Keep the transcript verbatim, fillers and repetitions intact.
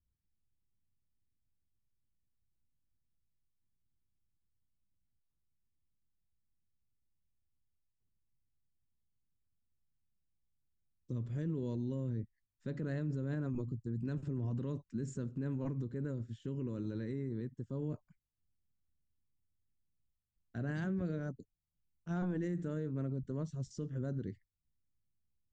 طب حلو والله. فاكر ايام زمان لما كنت بتنام في المحاضرات؟ لسه بتنام برضه كده في الشغل ولا لا ايه بقيت تفوق؟ انا يا عم اعمل ايه؟ طيب انا كنت بصحى الصبح بدري.